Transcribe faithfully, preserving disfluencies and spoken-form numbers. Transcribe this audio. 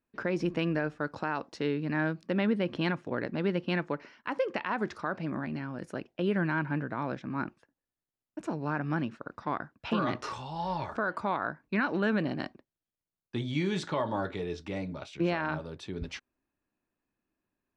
Crazy thing, though, for clout, too, you know? Then maybe they can't afford it. Maybe they can't afford... I think the average car payment right now is like eight hundred dollars or nine hundred dollars a month. That's a lot of money for a car. Payment. For a car. For a car. You're not living in it. The used car market is gangbusters yeah. right now, though, too. And the